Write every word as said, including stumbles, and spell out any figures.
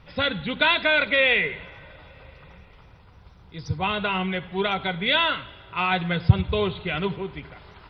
sir झुका करके इस वादा हमने पूरा कर दिया, आज मैं संतोष की अनुभूति कर